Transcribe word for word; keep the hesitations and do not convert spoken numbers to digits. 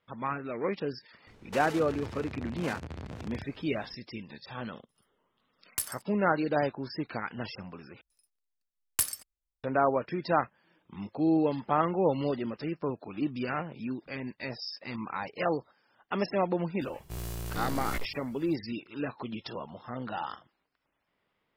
habari la Reuters, idadi ya waliofariki dunia imefikia sitini na tano. Hakuna aliyedai kuhusika na shambulizi. Mtandao wa Twitter, mkuu wa mpango wa Umoja Mataifa huko Libya, U N S M I L, amesema bomu hilo kama shambulizi la kujitoa muhanga.